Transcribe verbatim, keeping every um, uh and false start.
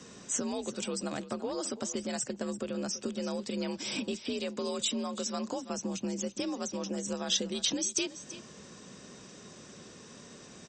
могут уже узнавать по голосу. Последний раз, когда вы были у нас в студии на утреннем эфире, было очень много звонков, возможно, из-за темы, возможно, из-за вашей личности.